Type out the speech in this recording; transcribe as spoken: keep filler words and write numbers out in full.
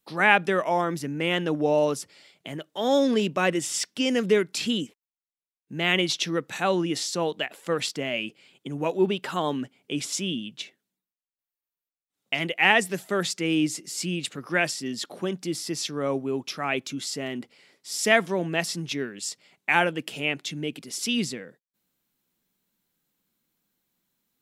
grab their arms and man the walls, and only by the skin of their teeth managed to repel the assault that first day in what will become a siege. And as the first day's siege progresses, Quintus Cicero will try to send several messengers out of the camp to make it to Caesar.